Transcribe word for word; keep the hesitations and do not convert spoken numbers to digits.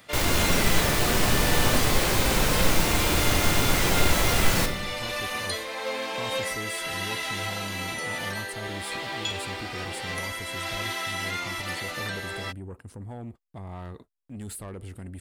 Offices and work from home, and on one side you see, you know, some people that are saying offices die, and the other companies that everybody's going to be working from home. Uh, new startups are going to be